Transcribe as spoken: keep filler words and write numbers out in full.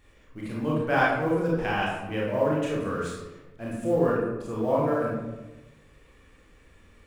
We can look back over the path we have already traversed and forward to the longer and